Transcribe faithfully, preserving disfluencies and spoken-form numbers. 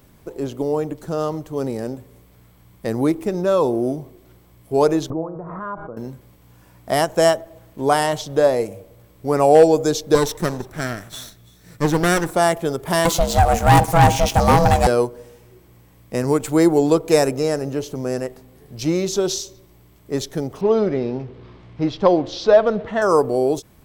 is going to come to an end, and we can know what is going to happen at that last day when all of this does come to pass. As a matter of fact, in the passage that was read for us just a moment ago, and which we will look at again in just a minute, Jesus is concluding. He's told seven parables.